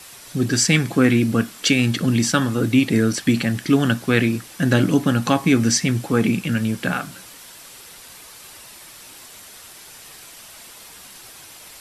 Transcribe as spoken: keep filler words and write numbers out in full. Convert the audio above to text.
With the same query but change only some of the details, we can clone a query and that'll open a copy of the same query in a new tab.